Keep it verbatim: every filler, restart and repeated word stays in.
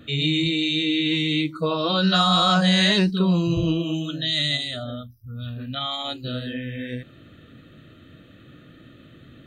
खोला है तूने अपना दर।